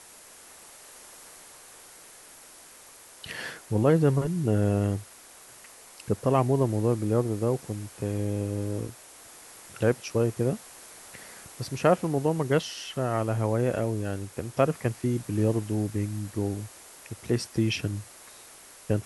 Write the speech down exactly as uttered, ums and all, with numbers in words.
والله زمان آه، كانت طالعة موضة موضوع البلياردو ده، وكنت آه، لعبت شوية كده. بس مش عارف، الموضوع ما جاش على هواية قوي يعني. كان- انت عارف كان في بلياردو وبينج و- وبلاي ستيشن. كان